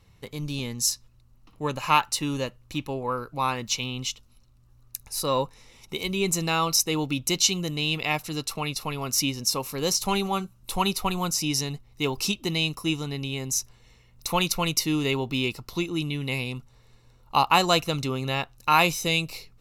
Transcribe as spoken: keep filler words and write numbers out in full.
the Indians were the hot two that people were wanted changed. So the Indians announced they will be ditching the name after the twenty twenty-one season. So for this twenty twenty-one season, they will keep the name Cleveland Indians. twenty twenty-two, they will be a completely new name. Uh, I like them doing that. I think